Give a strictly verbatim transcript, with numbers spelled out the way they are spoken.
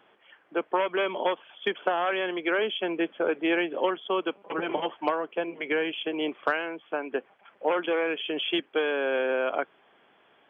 the problem of sub-Saharan migration, there is also the problem of Moroccan migration in France and all the relationship uh,